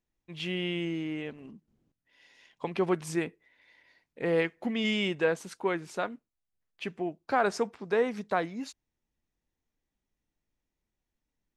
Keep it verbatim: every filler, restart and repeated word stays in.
de... Como que eu vou dizer? É, comida, essas coisas, sabe? Tipo, cara, se eu puder evitar isso,